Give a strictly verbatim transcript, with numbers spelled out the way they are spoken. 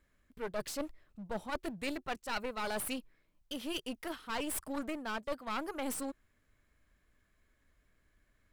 Production ਬਹੁਤ ਦਿਲ ਪਰਚਾਵੇ ਵਾਲਾ ਸੀ। ਇਹ ਇੱਕ ਹਾਈ ਸਕੂਲ ਦੇ ਨਾਟਕ ਵਾਂਗ ਮਹਿਸੂਸ